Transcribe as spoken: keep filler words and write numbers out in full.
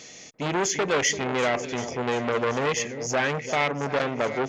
دیروز که داشتیم میرفتیم خونه مامانش زنگ فرمودن و گفتن